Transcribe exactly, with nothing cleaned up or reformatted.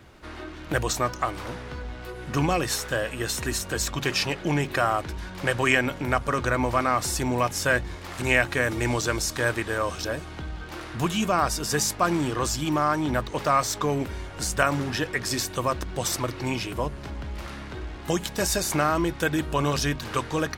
Nebo snad ano? Dumali jste, jestli jste skutečně unikát nebo jen naprogramovaná simulace v nějaké mimozemské videohře? Budí vás ze spaní rozjímání nad otázkou, zda může existovat posmrtný život? Pojďte se s námi tedy ponořit do kolektivní